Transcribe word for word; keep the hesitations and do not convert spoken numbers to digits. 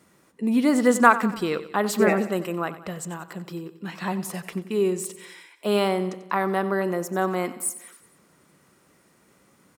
You just, it does not compute. I just remember yeah. thinking, like, does not compute. Like, I'm so confused. And I remember in those moments